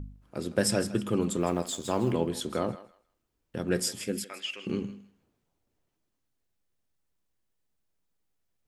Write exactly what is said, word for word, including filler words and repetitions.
Also besser als Bitcoin und Solana zusammen, glaube ich sogar. Wir haben letzten vierundzwanzig Stunden